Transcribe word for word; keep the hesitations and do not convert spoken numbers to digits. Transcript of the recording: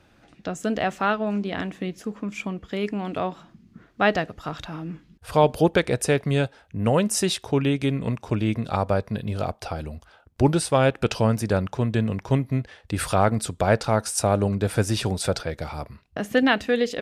Das sind Erfahrungen, die einen für die Zukunft schon prägen und auch weitergebracht haben. Frau Brodbeck erzählt mir, neunzig Kolleginnen und Kollegen arbeiten in ihrer Abteilung. Bundesweit betreuen sie dann Kundinnen und Kunden, die Fragen zu Beitragszahlungen der Versicherungsverträge haben. Es sind natürlich